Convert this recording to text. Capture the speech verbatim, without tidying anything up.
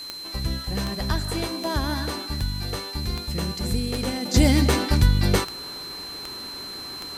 Gerade achtzehn war, führte sie der Jim.